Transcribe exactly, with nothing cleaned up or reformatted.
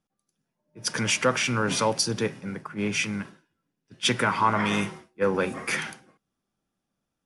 Its construction resulted in the creation the Chickahominy Lake.